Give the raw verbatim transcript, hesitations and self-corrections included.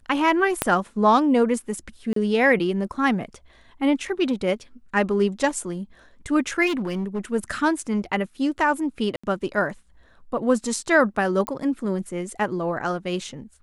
I had myself long noticed this peculiarity in the climate, and attributed it, I believe justly, to a trade wind which was constant at a few thousand feet above the earth, but was disturbed by local influences at lower elevations.